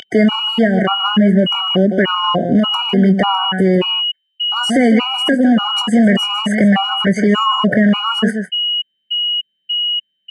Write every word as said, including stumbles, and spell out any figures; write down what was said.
tiene ahorros de todo, pero no limita que, no sé, yo estoy con muchas inversiones que me han ofrecido que no, pues,